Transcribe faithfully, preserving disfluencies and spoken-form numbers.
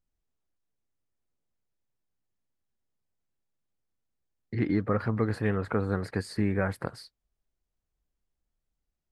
Y, y por ejemplo, ¿qué serían las cosas en las que sí gastas?